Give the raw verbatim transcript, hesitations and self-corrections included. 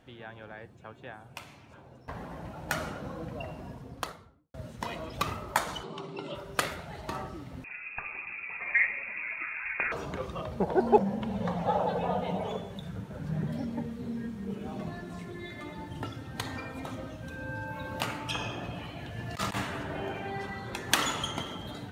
李阳有来桥下。